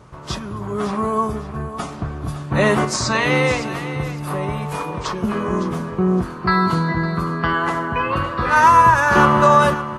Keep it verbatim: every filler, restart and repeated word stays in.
To a room and sang faithful tune. I'm going